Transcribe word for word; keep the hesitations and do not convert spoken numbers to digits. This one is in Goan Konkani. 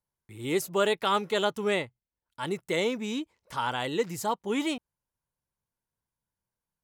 बेस बरें काम केलां तुवें, आनी तेंयबी थारायल्ल्या दिसापयलीं.